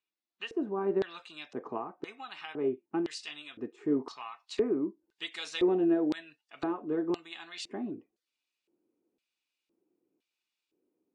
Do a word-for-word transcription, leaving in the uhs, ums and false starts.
This is why they're looking at the clock. They want to have an understanding of the true clock too, because they want to know when about they're going to be unrestrained.